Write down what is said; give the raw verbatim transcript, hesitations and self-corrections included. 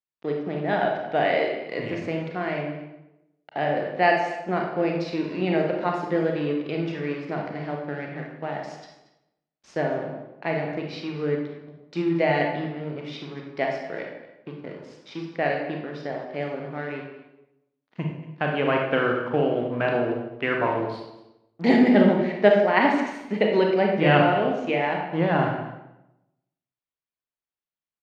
clean up, but at the same time, uh, that's not going to, you know, the possibility of injury is not going to help her in her quest. So I don't think she would do that even if she were desperate, because she's got to keep herself hale and hearty. How do you like their cool metal beer bottles? The metal, the flasks that look like beer yeah. bottles? Yeah. Yeah.